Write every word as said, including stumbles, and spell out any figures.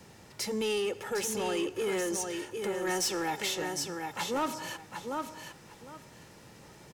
to me personally, to me personally is, is the resurrection. The resurrection. I love, I love,